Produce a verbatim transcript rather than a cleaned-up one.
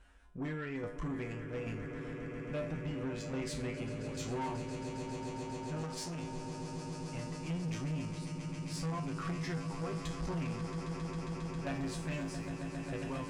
Weary of proving in vain that the beaver's lace-making was wrong, fell asleep, and in dreams saw the creature quite plain that his fancy had dwelt